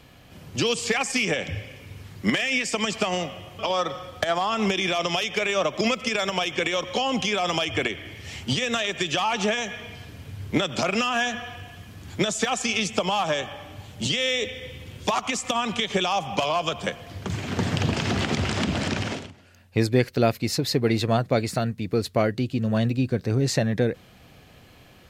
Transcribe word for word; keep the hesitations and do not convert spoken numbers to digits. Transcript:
जो सियासी है, मैं ये समझता हूं और ऐवान मेरी रहनुमाई करे और हुकूमत की रहनुमाई करे और कौम की रहनुमाई करे, ये ना एहतिजाज है, न धरना है, न सियासी इज्तिमा है, ये पाकिस्तान के खिलाफ बगावत है। हिज़्ब इख्तिलाफ की सबसे बड़ी जमात पाकिस्तान पीपल्स पार्टी की नुमाइंदगी करते हुए सेनेटर